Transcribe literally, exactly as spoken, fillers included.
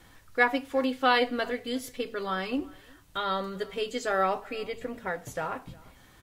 Graphic forty-five Mother Goose paper line. Um, the pages are all created from cardstock.